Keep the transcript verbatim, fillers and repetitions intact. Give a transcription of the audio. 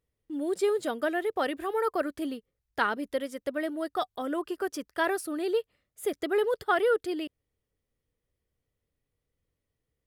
ମୁଁ ଯେଉଁ ଜଙ୍ଗଲରେ ପରିଭ୍ରମଣ କରୁଥିଲି, ତା' ଭିତରେ ଯେତେବେଳେ ମୁଁ ଏକ ଅଲୌକିକ ଚିତ୍କାର ଶୁଣିଲି, ସେତେବେଳେ ମୁଁ ଥରିଉଠିଲି।